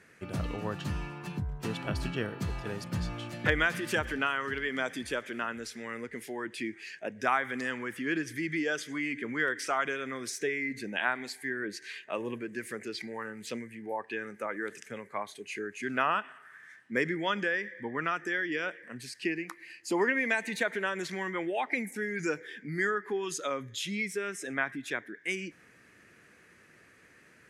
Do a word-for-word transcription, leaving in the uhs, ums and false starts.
Origin. Here's Pastor Jared with today's message. Hey, Matthew chapter nine. We're going to be in Matthew chapter nine this morning. Looking forward to uh, diving in with you. It is V B S week, and we are excited. I know the stage and the atmosphere is a little bit different this morning. Some of you walked in and thought you're at the Pentecostal church. You're not. Maybe one day, but we're not there yet. I'm just kidding. So we're going to be in Matthew chapter nine this morning. We've been walking through the miracles of Jesus in Matthew chapter eight.